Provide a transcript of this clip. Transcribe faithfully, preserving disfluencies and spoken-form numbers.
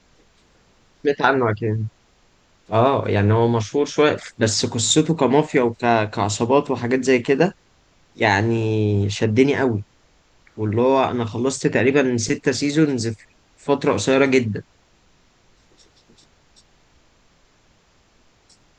سمعت عنه أكيد. اه يعني هو مشهور شوية، بس قصته كمافيا وكعصابات وحاجات زي كده يعني شدني قوي. واللي هو أنا خلصت تقريبا ستة سيزونز في فترة قصيرة جدا.